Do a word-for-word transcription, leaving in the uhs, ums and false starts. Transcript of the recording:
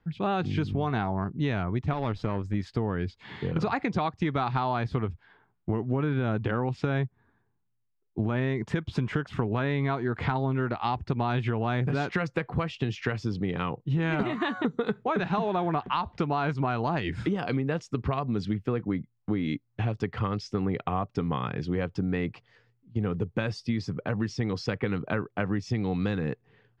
Well, it's just one hour. Yeah, we tell ourselves these stories. Yeah. And so I can talk to you about how I sort of, what, what did uh, Daryl say? Laying tips and tricks for laying out your calendar to optimize your life. That, that stress, that question stresses me out. Yeah. Why the hell would I want to optimize my life? Yeah, I mean, that's the problem is we feel like we we have to constantly optimize. We have to make, you know, the best use of every single second of every, every single minute.